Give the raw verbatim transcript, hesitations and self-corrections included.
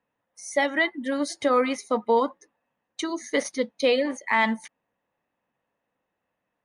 Severin drew stories for both "Two-Fisted Tales" and "Frederick Badow".